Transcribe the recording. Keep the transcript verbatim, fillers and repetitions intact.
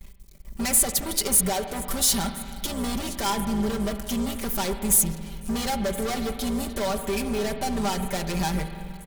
ਮੈਂ ਸੱਚਮੁੱਚ ਇਸ ਗੱਲ ਤੋਂ ਖੁਸ਼ ਹਾਂ ਕਿ ਮੇਰੀ ਕਾਰ ਦੀ ਮੁਰੰਮਤ ਕਿੰਨੀ ਕਿਫਾਇਤੀ ਸੀ। ਮੇਰਾ ਬਟੂਆ ਯਕੀਨੀ ਤੌਰ 'ਤੇ ਮੇਰਾ ਧੰਨਵਾਦ ਕਰ ਰਿਹਾ ਹੈ।